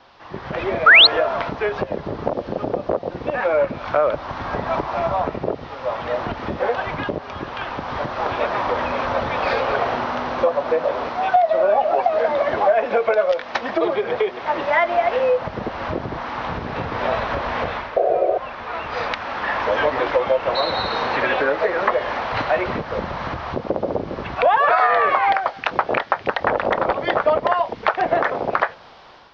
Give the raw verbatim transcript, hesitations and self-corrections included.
Ah ouais. Il n'a pas l'air... Il tombe. Allez, allez, allez. Tu veux les pénaliser, hein? Allez, Christophe.